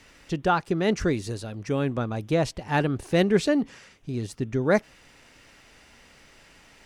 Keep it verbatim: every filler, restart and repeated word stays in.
To documentaries, as I'm joined by my guest, Adam Fenderson. He is the director